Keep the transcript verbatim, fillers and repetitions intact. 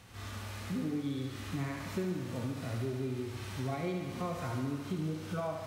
ยู วี นะซึ่งผมใส่ ยู วี ไว้ในข้อสามนิ้วที่มุดรอบ